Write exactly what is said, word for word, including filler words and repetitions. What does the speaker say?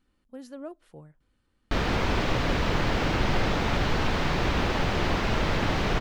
What is the rope for?